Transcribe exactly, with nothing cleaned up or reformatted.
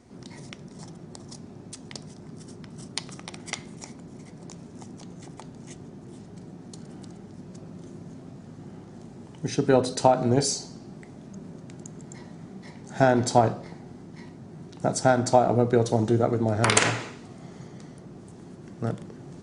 We should be able to tighten this. Hand tight. That's hand tight. I won't be able to undo that with my hand. No.